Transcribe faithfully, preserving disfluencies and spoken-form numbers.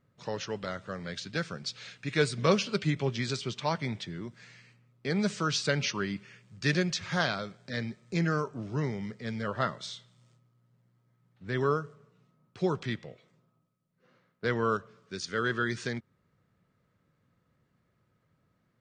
cultural background makes a difference. Because most of the people Jesus was talking to in the first century didn't have an inner room in their house. They were poor people. They were this very, very thin